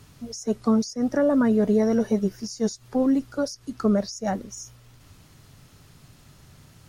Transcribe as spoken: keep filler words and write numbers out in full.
Se concentra la mayoría de los edificios públicos y comerciales.